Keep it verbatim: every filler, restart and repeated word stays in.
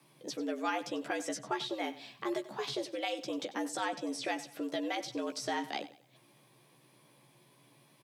from the writing process questionnaire and the questions relating to anxiety and stress from the MedNord survey.